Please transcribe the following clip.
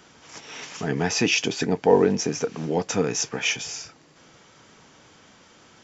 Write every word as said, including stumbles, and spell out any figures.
My message to Singaporeans is that water is precious.